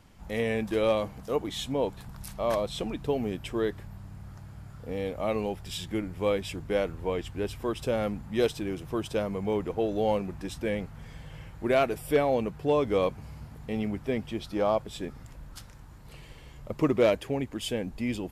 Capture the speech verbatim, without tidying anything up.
and uh, that'll be smoked. Uh, somebody told me a trick, and I don't know if this is good advice or bad advice, but that's the first time, yesterday was the first time I mowed the whole lawn with this thing without it fouling the plug up, and you would think just the opposite. I put about twenty percent diesel